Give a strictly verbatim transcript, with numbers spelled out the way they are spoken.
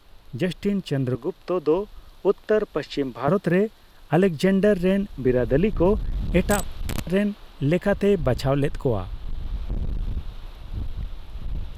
ᱡᱟᱥᱴᱤᱱ ᱪᱚᱱᱫᱨᱚᱜᱩᱯᱛᱚ ᱫᱚ ᱩᱛᱛᱚᱨᱼᱯᱚᱥᱪᱤᱢ ᱵᱷᱟᱨᱚᱛ ᱨᱮ ᱟᱞᱮᱠᱡᱟᱱᱰᱟᱨ ᱨᱮᱱ ᱵᱤᱨᱟᱹᱫᱟᱹᱞᱤ ᱠᱚ ᱮᱴᱟᱜ ᱨᱮᱱ ᱞᱮᱠᱟᱛᱮᱭ ᱵᱟᱪᱷᱟᱣ ᱞᱮᱫ ᱠᱚᱣᱟ ᱾